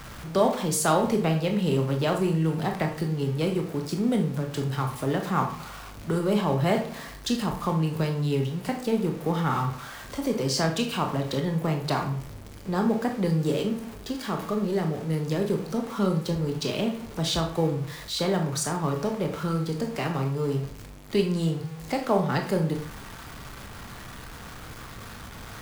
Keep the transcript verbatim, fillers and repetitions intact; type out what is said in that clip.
tốt hay xấu thì ban giám hiệu và giáo viên luôn áp đặt kinh nghiệm giáo dục của chính mình vào trường học và lớp học. Đối với hầu hết, triết học không liên quan nhiều đến cách giáo dục của họ. Thế thì tại sao triết học lại trở nên quan trọng? Nói một cách đơn giản, triết học có nghĩa là một nền giáo dục tốt hơn cho người trẻ và sau cùng sẽ là một xã hội tốt đẹp hơn cho tất cả mọi người. Tuy nhiên, các câu hỏi cần được